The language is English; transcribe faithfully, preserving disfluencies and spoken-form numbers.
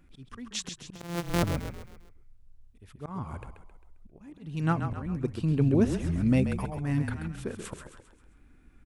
he preached to heaven. If God, why did he not bring the kingdom with him and make all mankind fit for it?